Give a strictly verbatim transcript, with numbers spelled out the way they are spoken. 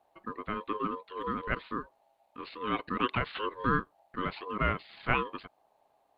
Evidentemente debe verse la señora Purita firme, la señora Sáenz